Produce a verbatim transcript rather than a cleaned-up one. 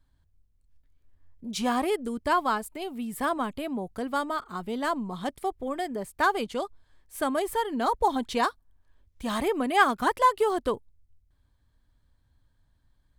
જ્યારે દૂતાવાસને વિઝા માટે મોકલવામાં આવેલા મહત્વપૂર્ણ દસ્તાવેજો સમયસર ન પહોંચ્યા ત્યારે મને આઘાત લાગ્યો હતો.